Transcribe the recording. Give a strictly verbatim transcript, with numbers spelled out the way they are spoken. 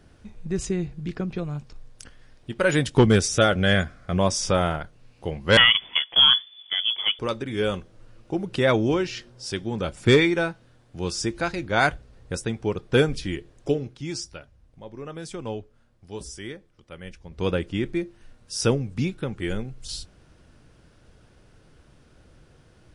desse bicampeonato. E para a gente começar, né, a nossa conversa, para o Adriano, como que é hoje, segunda-feira, você carregar esta importante conquista, como a Bruna mencionou, você, juntamente com toda a equipe, são bicampeões